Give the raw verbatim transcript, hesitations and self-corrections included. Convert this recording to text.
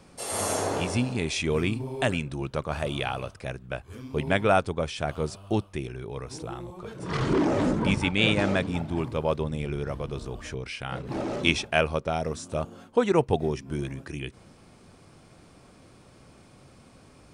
Izi és Joli elindultak a helyi állatkertbe, hogy meglátogassák az ott élő oroszlánokat. Izi mélyen megindult a vadon élő ragadozók sorsán, és elhatározta, hogy ropogós bőrű grill